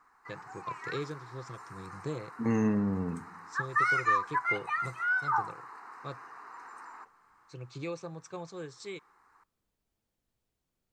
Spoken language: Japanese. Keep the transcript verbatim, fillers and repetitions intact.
やってくるかって、エージェント通さなくてもいいので、うん、そういうところで結構、ま、なんて言うんだろう、まあ、その企業さんも使うもそうですし、